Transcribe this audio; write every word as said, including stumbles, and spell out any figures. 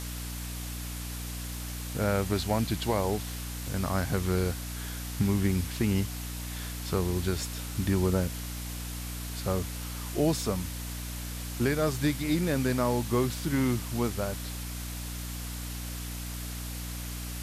uh, verse one to twelve, and I have a moving thingy, so we'll just deal with that. So awesome. Let us dig in, and then I will go through with that.